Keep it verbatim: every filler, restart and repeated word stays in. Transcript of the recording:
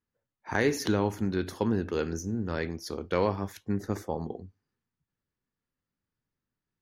Heiß laufende Trommelbremsen neigen zur dauerhaften Verformung.